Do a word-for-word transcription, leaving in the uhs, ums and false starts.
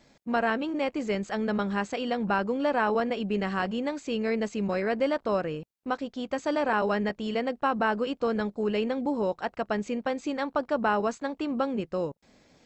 Maraming netizens ang namangha sa ilang bagong larawan na ibinahagi ng singer na si Moira De La Torre. Makikita sa larawan na tila nagpabago ito ng kulay ng buhok at kapansin-pansin ang pagkabawas ng timbang nito.